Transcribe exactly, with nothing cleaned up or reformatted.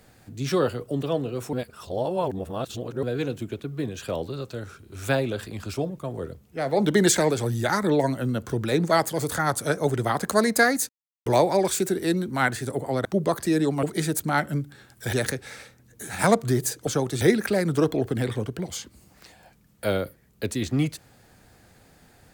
Die zorgen onder andere voor wij willen natuurlijk dat de binnenschelden, dat er veilig in gezwommen kan worden. Ja, want de binnenschelde is al jarenlang een uh, probleemwater als het gaat uh, over de waterkwaliteit. Blauwalg zit erin, maar er zitten ook allerlei poepbacteriën. Of is het maar een uh, zeggen, helpt dit of zo? Het is een hele kleine druppel op een hele grote plas. Uh, het is niet